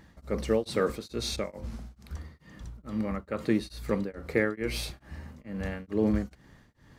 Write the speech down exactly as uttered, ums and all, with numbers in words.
control surfaces. So I'm going to cut these from their carriers and then glue them in